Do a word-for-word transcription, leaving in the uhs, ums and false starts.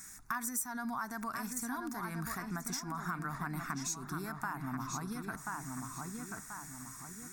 عرض سلام و ادب و احترام داریم خدمت شما همراهان همیشگی برنامه‌های